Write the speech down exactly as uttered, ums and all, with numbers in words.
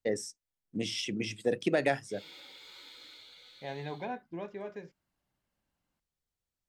اساس، مش مش بتركيبه جاهزه. يعني لو جالك دلوقتي وقت